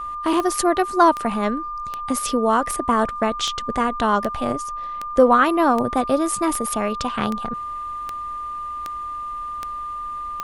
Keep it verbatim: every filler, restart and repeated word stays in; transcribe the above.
I have a sort of love for him, as he walks about wretched with that dog of his, though I know that it is necessary to hang him.